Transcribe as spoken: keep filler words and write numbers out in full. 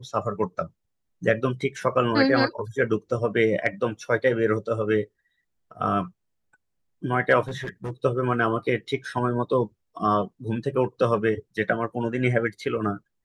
Suffer করতাম যে একদম ঠিক সকাল হুম নয়টায় হুম আমার অফিসে ঢুকতে হবে, একদম ছয়টায় বের হতে হবে। আহ নয়টায় অফিসে ঢুকতে হবে মানে আমাকে ঠিক সময় মতো আহ ঘুম থেকে উঠতে হবে, যেটা আমার কোনোদিনই হ্যাবিট ছিল না।